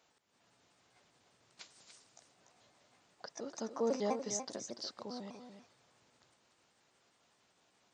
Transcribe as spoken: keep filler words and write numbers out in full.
кто такой ляпис трубецкой?